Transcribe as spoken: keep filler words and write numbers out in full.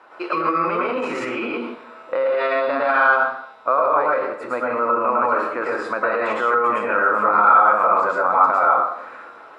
Maisie, and uh, oh wait, it's making a little noise because my dad's stroking her from my iPhones up on top.